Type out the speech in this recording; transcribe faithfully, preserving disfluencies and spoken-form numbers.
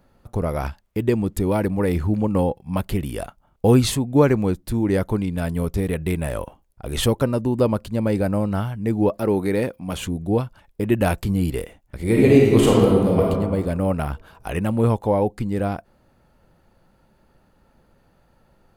kũraga ĩndĩ mũtĩ warĩ mũraihu mũno makĩria. O icungwa rĩmwe tu rĩa kũnina nyota ĩrĩa ndĩnayo. Agĩcoka na thutha makinya maiganona nĩguo arũgĩre macungwa ĩndĩ ndakinyĩire. Akĩgeria rĩngĩ gũcoka thutha makinya maiganona arĩ na mwĩhoko wa gũkinyĩra